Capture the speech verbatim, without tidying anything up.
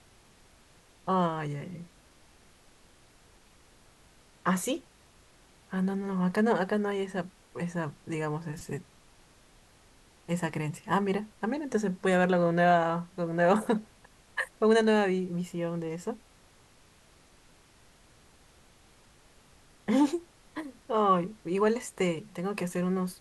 Ay, ay, ay. ¿Ah, sí? Ah, no, no, no, acá no, acá no hay esa, esa, digamos, ese, esa creencia. Ah, mira, ah, mira, entonces voy a verlo con nueva, con nuevo, con una nueva vi- visión de eso. Ay, igual este, tengo que hacer unos